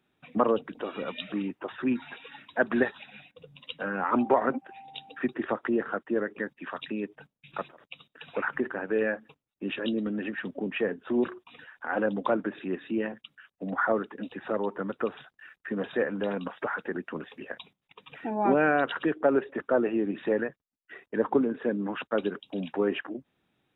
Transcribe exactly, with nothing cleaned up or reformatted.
مرت بتصويت قبله عن بعد في اتفاقية خطيرة كانت اتفاقية قطر. والحقيقة هذا يجعلني ما نجمش نكون شاهد زور على مقالبة سياسية ومحاولة انتصار وتمتع في مسائل لا مصلحة لتونس بها. والحقيقة الاستقالة هي رسالة إلى كل إنسان مش قادر يقوم بواجبه